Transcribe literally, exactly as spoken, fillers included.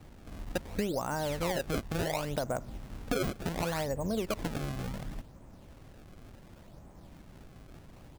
หัวอะไรก็มอนแต่แบบอะไรแต่ก็ไม่รู้